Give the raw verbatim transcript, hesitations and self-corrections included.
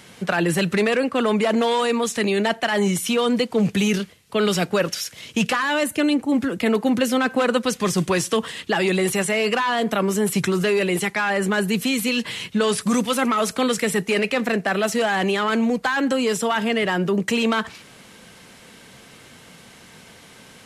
centrales. El primero, en Colombia no hemos tenido una tradición de cumplir con los acuerdos. Y cada vez que no, incumple, que no cumples un acuerdo, pues por supuesto la violencia se degrada, entramos en ciclos de violencia cada vez más difícil, los grupos armados con los que se tiene que enfrentar la ciudadanía van mutando y eso va generando un clima